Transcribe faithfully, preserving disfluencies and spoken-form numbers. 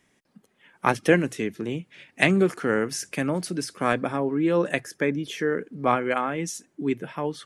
Alternatively, angle curves can also describe how real expenditure varies with households.